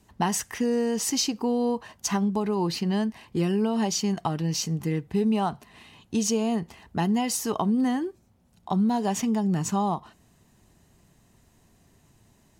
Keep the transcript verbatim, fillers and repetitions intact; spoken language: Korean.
마스크 쓰시고 장 보러 오시는 옐로하신 어르신들 뵈면 이젠 만날 수 없는 엄마가 생각나서